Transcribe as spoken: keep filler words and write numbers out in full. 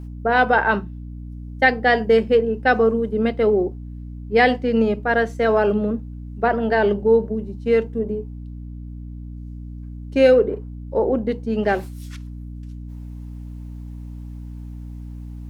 Baba am caggal de heɗi kabaruji météo yaltini parasewal mum baɗngal goobuji certuɗi kewɗi o udditingal.